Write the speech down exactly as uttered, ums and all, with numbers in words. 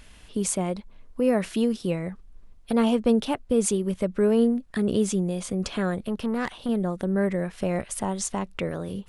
he said. "We are few here, and I have been kept busy with the brewing uneasiness in town and cannot handle the murder affair satisfactorily.